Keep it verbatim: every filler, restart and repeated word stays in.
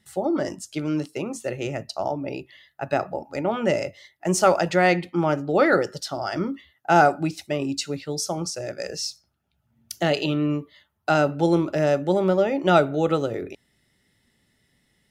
performance, given the things that he had told me about what went on there. And so I dragged my lawyer at the time uh, with me to a Hillsong service uh, in uh, Woolloomooloo, uh, Woolloomooloo, no, Waterloo.